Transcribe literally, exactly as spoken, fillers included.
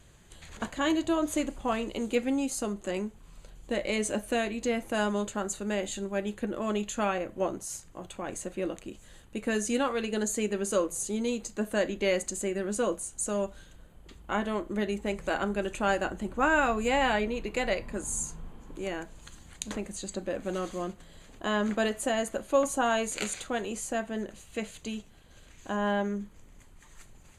I kind of don't see the point in giving you something that is a thirty day thermal transformation when you can only try it once or twice if you're lucky, because you're not really going to see the results. You need the thirty days to see the results. So I don't really think that I'm going to try that and think, wow, yeah, I need to get it, because, yeah, I think it's just a bit of an odd one. Um, but it says that full size is twenty-seven fifty. Um,